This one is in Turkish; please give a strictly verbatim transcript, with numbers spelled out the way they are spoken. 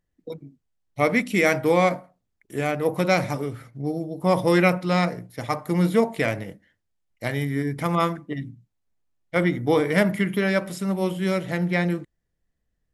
Tabii ki yani doğa yani o kadar ha- bu, bu kadar hoyratla hakkımız yok yani. Yani e, tamam e, tabii ki bu hem kültürel yapısını bozuyor hem yani